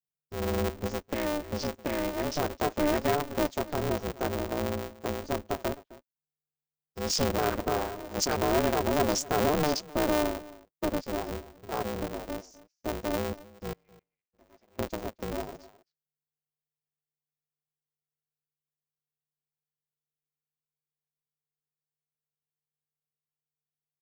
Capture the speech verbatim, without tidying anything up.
Y pues este, pues este, el Santa Fe allá, de hecho acá en México, en Santa Fe. Y sí, la verdad, o sea, no digamos en los talones, pero, pero sí hay varios lugares donde ir y muchas actividades.